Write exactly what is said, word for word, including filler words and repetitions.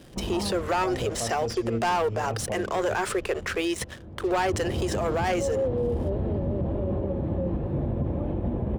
He surrounded himself with the baobabs and other African trees to widen his horizon.